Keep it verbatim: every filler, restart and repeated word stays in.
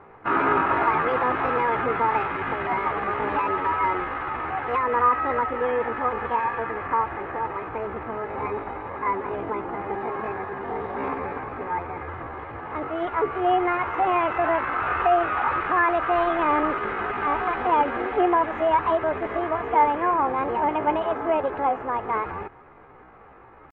We don't know if he got it until the, until the end, but um, yeah, on the last one, like he knew it was important to get over the top and sort of like stay in control at the end, um, and he was nice to be pushed in to ride it. And do you, and do you match uh, sort of the piloting and uh, you know, you obviously are able to see what's going on, and yeah. when, when it is really close like that?